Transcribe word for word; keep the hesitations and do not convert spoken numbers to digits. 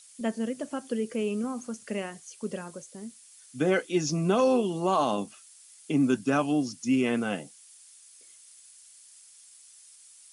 datorită faptului că ei nu au fost creați cu dragoste, there is no love in the devil's D N A.